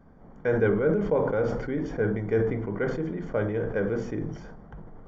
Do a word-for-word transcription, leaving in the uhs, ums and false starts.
And the weather forecast tweets have been getting progressively funnier ever since.